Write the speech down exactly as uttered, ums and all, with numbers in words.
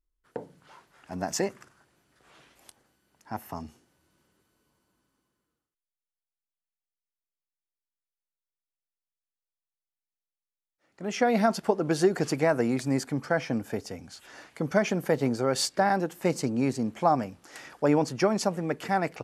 And that's it. Have fun. I'm going to show you how to put the bazooka together using these compression fittings. Compression fittings are a standard fitting used in plumbing, where you want to join something mechanically